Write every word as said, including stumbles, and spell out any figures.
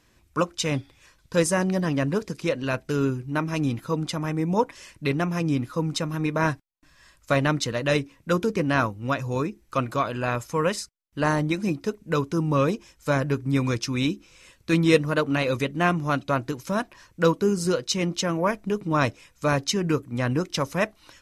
blockchain. Thời gian Ngân hàng Nhà nước thực hiện là từ năm hai nghìn không trăm hai mươi mốt đến năm hai nghìn không trăm hai mươi ba. Vài năm trở lại đây, đầu tư tiền ảo, ngoại hối, còn gọi là Forex, là những hình thức đầu tư mới và được nhiều người chú ý. Tuy nhiên, hoạt động này ở Việt Nam hoàn toàn tự phát, đầu tư dựa trên trang web nước ngoài và chưa được nhà nước cho phép.